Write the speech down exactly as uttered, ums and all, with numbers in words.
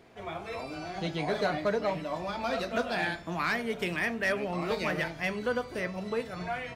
Dây chuyền đứt chưa? Có đứt không? Mới giật đứt nè. Không phải dây chuyền nãy em đeo một lúc mà giật em nó đứt thì em không biết anh.